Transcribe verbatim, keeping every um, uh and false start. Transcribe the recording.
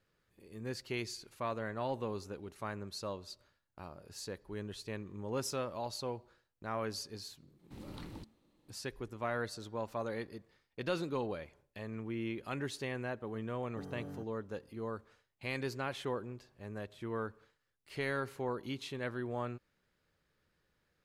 in this case, Father, and all those that would find themselves uh, sick. We understand Melissa also now is is sick with the virus as well, Father. It, it it doesn't go away, and we understand that, but we know and we're thankful, Lord, that your hand is not shortened and that your care for each and every one